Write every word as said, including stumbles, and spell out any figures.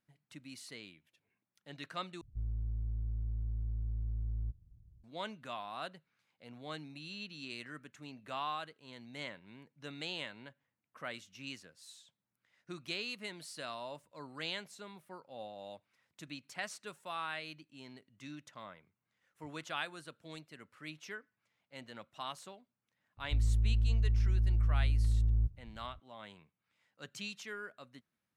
to be saved and to come to one God and one mediator between God and men, the man, Christ Jesus, who gave himself a ransom for all to be testified in due time, for which I was appointed a preacher and an apostle. I am speaking the truth in Christ and not lying, a teacher of the